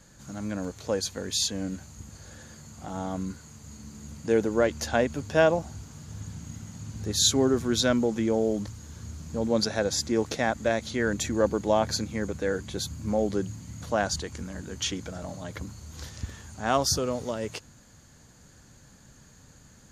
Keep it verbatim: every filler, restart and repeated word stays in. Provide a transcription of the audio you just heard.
and I'm going to replace very soon. Um, they're the right type of paddle. They sort of resemble the old the old ones that had a steel cap back here and two rubber blocks in here, but they're just molded plastic and they're, they're cheap and I don't like them. I also don't like